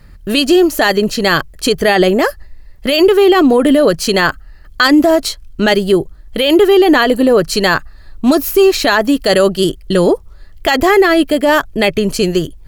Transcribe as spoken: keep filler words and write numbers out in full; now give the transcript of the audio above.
విజయం సాధించిన చిత్రాలైన రెండువేల మూడులో వచ్చిన అందాజ్ మరియు రెండువేల నాలుగులో వచ్చిన ముజ్సే షాదీ కరోగి లో కథానాయికగా నటించింది.